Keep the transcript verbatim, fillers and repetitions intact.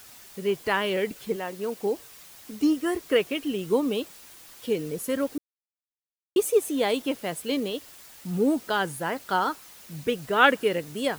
Retired खिलाड़ियों को दीगर क्रिकेट लीगों में खेलने से रोकने बीसीसीआई के फैसले ने मुंह का जायका बिगाड़ के रख दिया।